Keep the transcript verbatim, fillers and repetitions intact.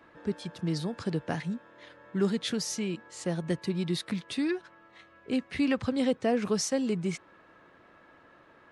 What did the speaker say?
petite maison près de Paris. Le rez-de-chaussée sert d'atelier de sculpture. Et puis le premier étage recèle les dessins